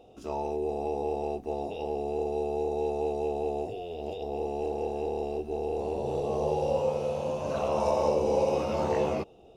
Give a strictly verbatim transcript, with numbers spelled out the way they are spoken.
ざわば